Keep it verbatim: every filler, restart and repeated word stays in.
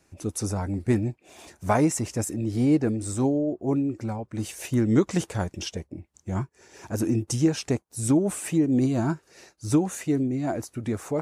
sozusagen bin, weiß ich, dass in jedem so unglaublich viel Möglichkeiten stecken. Ja, also in dir steckt so viel mehr, so viel mehr, als du dir vorstellst.